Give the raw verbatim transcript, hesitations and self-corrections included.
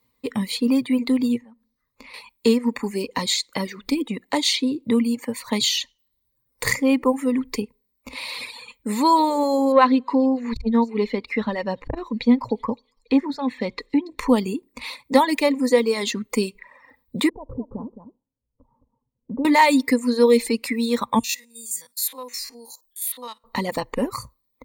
un filet d'huile d'olive. Et vous pouvez aj- ajouter du hachis d'olive fraîche, très bon velouté. Vos haricots, vous, sinon vous les faites cuire à la vapeur, bien croquants, et vous en faites une poêlée dans laquelle vous allez ajouter du paprika, de l'ail que vous aurez fait cuire en chemise, soit au four, soit à la vapeur,